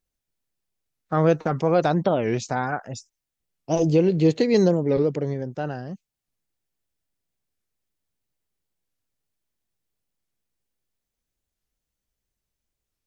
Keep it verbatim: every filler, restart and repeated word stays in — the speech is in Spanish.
Aunque tampoco tanto, está, es- ah, yo, yo estoy viendo nublado por mi ventana, ¿eh?